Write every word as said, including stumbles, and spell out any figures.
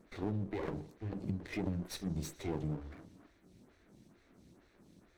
von Beamten im Finanzministerium.